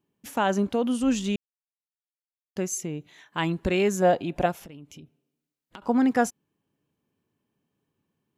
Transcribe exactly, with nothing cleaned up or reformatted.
fazem todos os dias acontecer, a empresa ir para frente. A comunicação